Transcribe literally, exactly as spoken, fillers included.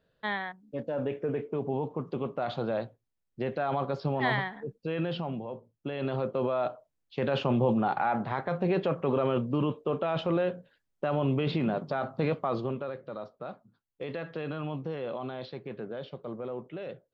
হ্যাঁ, এটা দেখতে দেখতে উপভোগ করতে করতে আসা যায়, যেটা আমার কাছে মনে হয় হ্যাঁ, যে ট্রেনে সম্ভব, প্লেনে হয়তো বা সেটা সম্ভব না। আর ঢাকা থেকে চট্টগ্রামের দূরত্বটা আসলে তেমন বেশি না, চার থেকে পাঁচ ঘন্টার একটা রাস্তা। এটা ট্রেনের মধ্যে অনায়াসে কেটে যায় সকালবেলা উঠলে।